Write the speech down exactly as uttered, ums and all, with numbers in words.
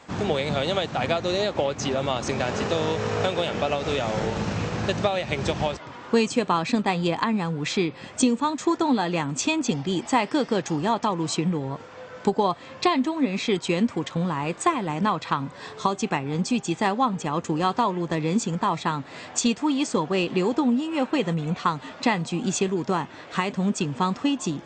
都冇影響，因為大家都因為過節啊嘛，聖誕節都香港人不嬲都有一包嘢慶祝開。為確保聖誕夜安然無事，警方出動了兩千警力在各個主要道路巡邏。不過，佔中人士捲土重來，再來鬧場，好幾百人聚集在旺角主要道路的人行道上，企圖以所謂流動音樂會的名堂佔據一些路段，還同警方推擠。